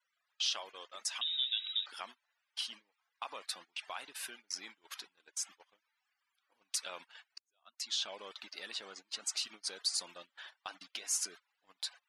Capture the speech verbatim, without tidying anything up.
Shoutout ans Gramm Kino Abaton, wo ich beide Filme sehen durfte in der letzten Woche. Und ähm, dieser Anti-Shoutout geht ehrlicherweise nicht ans Kino selbst, sondern an die Gäste und